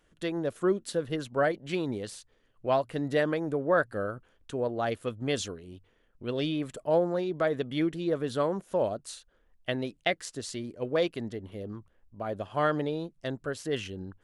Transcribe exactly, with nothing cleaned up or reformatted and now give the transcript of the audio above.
the fruits of his bright genius while condemning the worker to a life of misery, relieved only by the beauty of his own thoughts and the ecstasy awakened in him by the harmony and precision